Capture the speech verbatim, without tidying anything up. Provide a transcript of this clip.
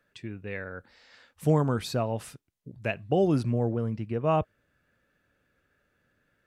to their former self that Bull is more willing to give up.